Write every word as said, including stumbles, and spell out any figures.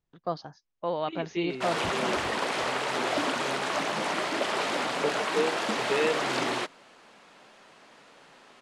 cosas o a Sí, percibir sí. cosas. Bueno, puedes ver